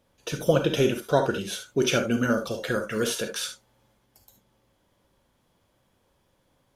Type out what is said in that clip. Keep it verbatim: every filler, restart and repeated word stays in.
to quantitative properties which have numerical characteristics.